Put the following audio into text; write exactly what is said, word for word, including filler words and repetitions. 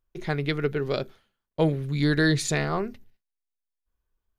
kind of give it a bit of a, a weirder sound.